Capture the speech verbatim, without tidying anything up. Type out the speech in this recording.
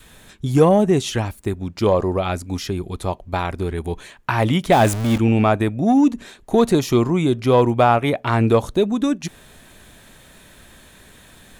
یادش رفته بود جارو رو از گوشه اتاق برداره و علی که از بیرون اومده بود کتش رو روی جارو برقی انداخته بود و ج...